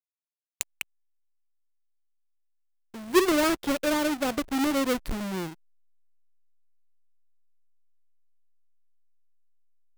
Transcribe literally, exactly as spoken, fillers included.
Thimũ yake ĩrarĩ ithandũkũ-inĩ rĩrĩ itune.